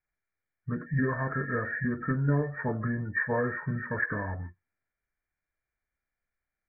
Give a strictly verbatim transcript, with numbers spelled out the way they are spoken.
Mit ihr hatte er vier Kinder, von denen zwei früh verstarben.